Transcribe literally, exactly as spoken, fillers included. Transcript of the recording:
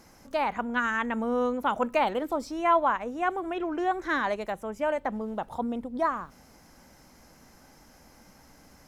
แก่ทำงานนะมึงสอนคนแก่เล่นโซเชียลว่ะไอ้เหี้ยมึงไม่รู้เรื่องหาอะไรเกี่ยวกับโซเชียลเลยแต่มึงแบบคอมเมนต์ทุกอย่าง